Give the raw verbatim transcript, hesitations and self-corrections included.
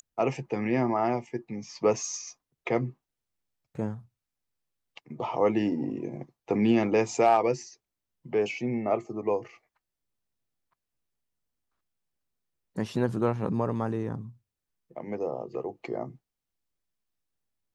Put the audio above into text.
عارف التمرين معايا فتنس بس كام؟ كام؟ بحوالي تمرين اللي هي ساعة بس بعشرين ألف دولار. عشرين ألف دولار عشان أتمرن عليه يعني؟ يا عم ده زاروك يعني.